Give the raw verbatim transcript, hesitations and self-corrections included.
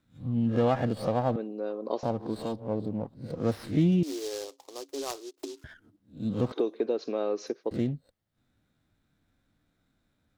مم، ده واحد الصراحة من من أصعب الكورسات برضه النقطة دي. بس في قناة كده على اليوتيوب دكتور كده اسمها سيف فطين،